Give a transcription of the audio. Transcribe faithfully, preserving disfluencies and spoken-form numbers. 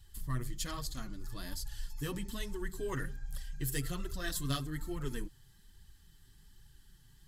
part of your child's time in the class, they'll be playing the recorder. If they come to class without the recorder, they